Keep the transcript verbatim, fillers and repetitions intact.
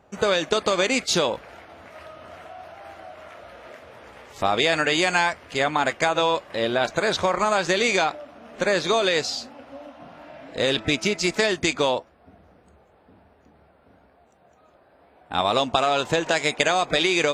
El Toto Bericho. Fabián Orellana, que ha marcado en las tres jornadas de liga tres goles. El Pichichi céltico. A balón parado el Celta, que creaba peligro.